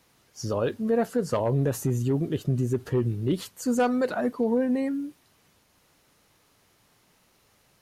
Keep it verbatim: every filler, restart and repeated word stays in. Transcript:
Sollten wir dafür sorgen, dass diese Jugendlichen diese Pillen nicht zusammen mit Alkohol nehmen?